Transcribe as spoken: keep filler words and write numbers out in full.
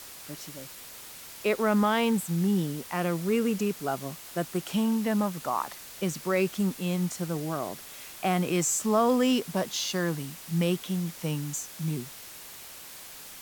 for today. It reminds me at a really deep level that the kingdom of God is breaking into the world and is slowly but surely making things new.